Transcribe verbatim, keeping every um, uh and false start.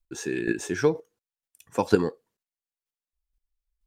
c'est c'est chaud, forcément.